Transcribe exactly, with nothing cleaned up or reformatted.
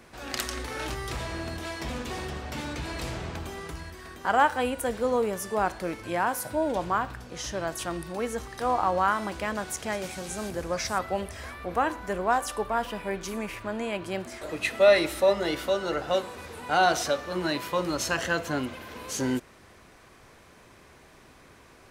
Араҟа иҵагылоу иазгәарҭоит, иаазхәо уамак ишырацәам, уи зыхҟьо ауаа макьана цқьа иахьырзымдыруа шакәым. Убарҭ дыруаӡәкуп ашәаҳәаҩ Џьими Шәманиагьы. Хәыҷқәа ифон, ифон рҳәоит, аа саҟын ифон асахьаҭан.